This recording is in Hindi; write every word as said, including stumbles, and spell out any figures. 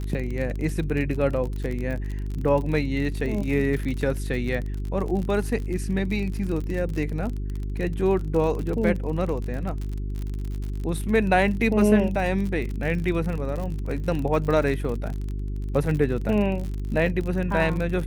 चाहिए, इस ब्रीड का डॉग चाहिए, डॉग में ये चाहिए, ये फीचर्स चाहिए। और ऊपर से इसमें भी एक चीज़ होती है, आप देखना कि जो डॉग जो पेट ओनर होते हैं ना, उसमें नाइन्टी परसेंट टाइम पे, नाइन्टी परसेंट बता रहा हूँ, एकदम बहुत बड़ा रेशो होता है, परसेंटेज होता है, नाइन्टी परसेंट टाइम में जो